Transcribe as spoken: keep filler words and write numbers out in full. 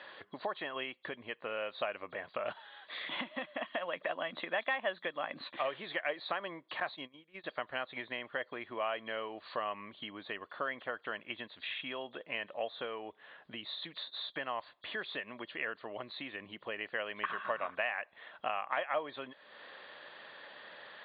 who fortunately couldn't hit the side of a bantha. I like that line, too. That guy has good lines. Oh, he's uh, Simon Kassianides, if I'm pronouncing his name correctly, who I know from, he was a recurring character in Agents of S H I E L D and also the Suits spinoff Pearson, which aired for one season. He played a fairly major part on that. Uh, I, I always...